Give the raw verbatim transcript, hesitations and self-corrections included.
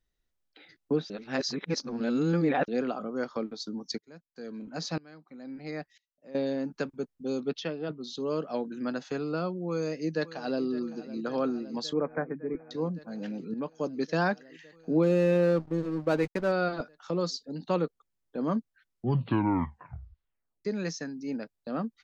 بُص، الهيكل غير العربية خالص، الموتوسيكلات من أسهل ما يمكن، لإن هي آآ أنت بت ب بتشغّل بالزرار أو بالمانيفيلا وإيدك على ال اللي هو الماسورة بتاعة الدركسيون، آه، يعني المقود بتاعك، وب وبعد كده خلاص انطلق، تمام؟ وأنت راكب. اللي ساندينك، تمام؟